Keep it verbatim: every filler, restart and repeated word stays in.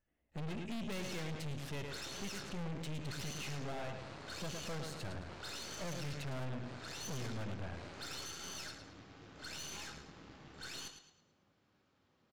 And with eBay Guaranteed Fit, it's guaranteed to fix your ride the first time, every time, or your money back.